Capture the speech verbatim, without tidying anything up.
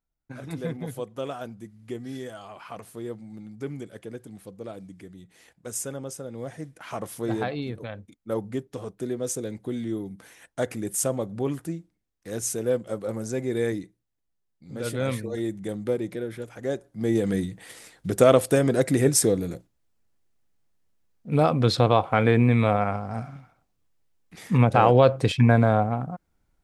أكلة المفضلة عند الجميع حرفيا، من ضمن الأكلات المفضلة عند الجميع. بس أنا مثلا واحد ده حرفيا حقيقي لو فعلا. لو جيت تحط لي مثلا كل يوم أكلة سمك بلطي، يا سلام، أبقى مزاجي رايق، ده ماشي مع جامد. شوية جمبري كده وشوية حاجات مية مية. بتعرف تعمل أكل هيلسي ولا لأ؟ لا بصراحة، لأني ما ما تعودتش إن أنا